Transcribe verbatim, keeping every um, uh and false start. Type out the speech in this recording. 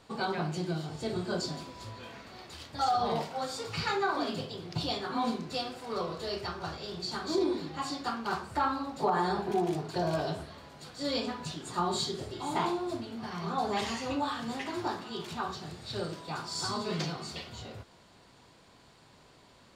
钢管这个这门课程？呃，我是看到了一个影片，然后颠覆了我对钢管的印象，是它是钢管钢管舞的。 就有点像体操式的比赛，哦，明白。然后我才发现，哇，原来钢管可以跳成这样，然后就很有兴趣。